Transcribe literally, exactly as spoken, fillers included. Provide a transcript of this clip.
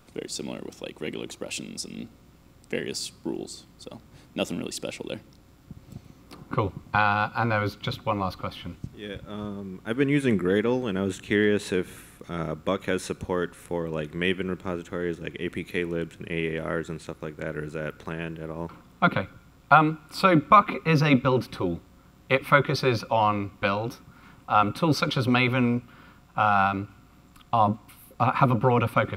very similar with like regular expressions and various rules. So nothing really special there. Cool. Uh, and there was just one last question. Yeah, um, I've been using Gradle, and I was curious if uh, Buck has support for like Maven repositories like A P K libs and A A Rs and stuff like that, or is that planned at all? Okay. Um, so Buck is a build tool. It focuses on build. Um, tools such as Maven um, are, uh, have a broader focus.